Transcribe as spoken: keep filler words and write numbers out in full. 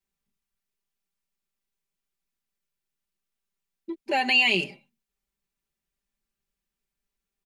Não tá nem aí.